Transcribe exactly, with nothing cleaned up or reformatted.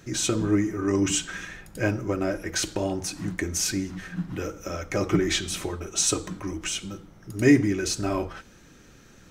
summary rows, and when I expand you can see the uh, calculations for the subgroups. But maybe let's now